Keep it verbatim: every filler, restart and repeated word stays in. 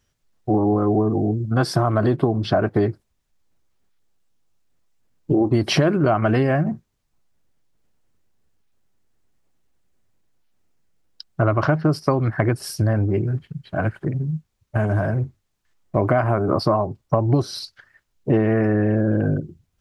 و- و- و- والناس عملته ومش عارف ايه. وبيتشال بعملية يعني. انا بخاف يا اسطى من حاجات السنان دي، مش مش عارف ليه. يعني وجعها بيبقى صعب. طب بص، إيه